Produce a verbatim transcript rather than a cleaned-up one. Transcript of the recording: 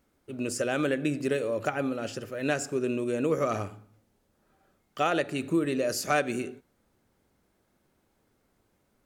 ibnu salaama la dhihi jiray oo Kacab ibn Ashraf ay naaskooda nuugeen wuxuu ahaa qaala kii ku yiri li asxaabihi